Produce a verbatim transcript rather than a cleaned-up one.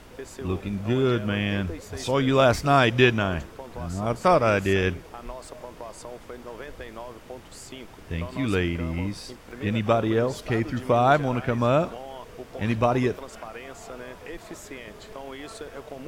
Looking good, man. I saw you last night, didn't I? I thought I did. Thank you, ladies. Anybody else, K through five, want to come up? Anybody at